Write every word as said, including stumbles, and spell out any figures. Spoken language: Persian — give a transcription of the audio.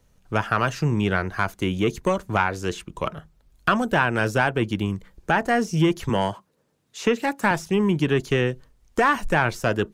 و همشون میرن هفته یک بار ورزش میکنن. اما در نظر بگیرین بعد از یک ماه شرکت تصمیم میگیره که ده درصد